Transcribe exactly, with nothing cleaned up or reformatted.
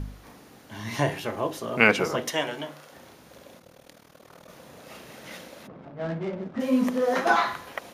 I sure hope so. Yeah, sure. It's like ten, isn't it? I gotta get the things set up.